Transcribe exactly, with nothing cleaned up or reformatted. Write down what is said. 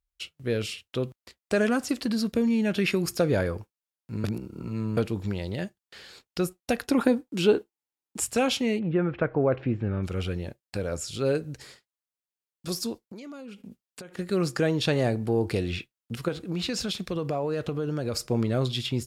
wiesz, to te relacje wtedy zupełnie inaczej się ustawiają. Według mnie, nie? To tak trochę, że strasznie idziemy w taką łatwiznę, mam wrażenie teraz, że po prostu nie ma już takiego rozgraniczenia, jak było kiedyś. Mi się strasznie podobało, ja to będę mega wspominał z dzieciństwa,